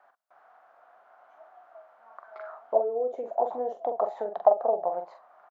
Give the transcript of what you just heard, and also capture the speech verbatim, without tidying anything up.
ой очень вкусная штука все это попробовать